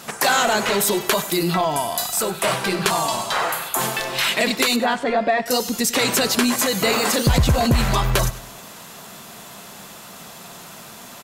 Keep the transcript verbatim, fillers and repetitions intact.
God, I go so fucking hard, so fucking hard. Everything I say I back up with this K. Touch me today and tonight you gon' meet my fuck.